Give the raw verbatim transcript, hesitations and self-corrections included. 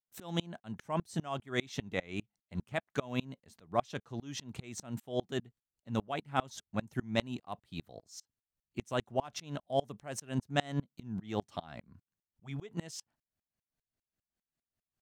filming on Trump's inauguration day and kept going as the Russia collusion case unfolded and the White House went through many upheavals. It's like watching All the President's Men in real time. We witness